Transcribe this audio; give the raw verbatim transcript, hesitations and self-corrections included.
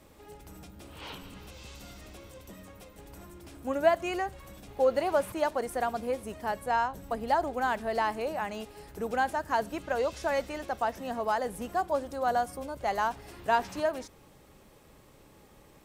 मुंडव्यातील कोदरे वस्ती या परिसरामध्ये झिकाचा पहिला रुग्ण आढळला आहे आणि रुग्णाचा खासगी प्रयोगशाळेतील तपासणी अहवाल झिका पॉझिटिव्ह आला असून त्याला राष्ट्रीय